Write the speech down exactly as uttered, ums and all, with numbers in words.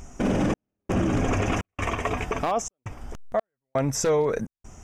Awesome. All right, everyone. So